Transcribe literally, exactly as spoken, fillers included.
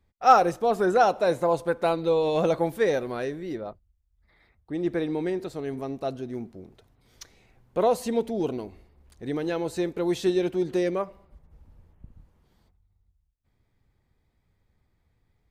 Ah, risposta esatta e stavo aspettando la conferma, evviva. Quindi per il momento sono in vantaggio di un punto. Prossimo turno. Rimaniamo sempre, vuoi scegliere tu il tema?